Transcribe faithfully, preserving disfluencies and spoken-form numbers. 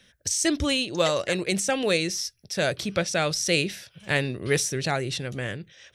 simply, well, in, in some ways, to keep ourselves safe and risk the retaliation of men,